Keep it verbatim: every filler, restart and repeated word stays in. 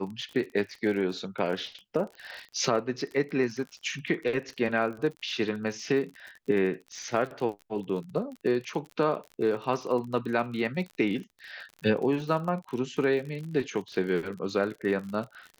bir et görüyorsun karşında. Sadece et lezzeti çünkü et genelde pişirilmesi, eee, sert olduğunda, eee, çok da, eee, haz alınabilen bir yemek değil. Eee, o yüzden ben kuru sura yemeğini de çok seviyorum. Özellikle yanına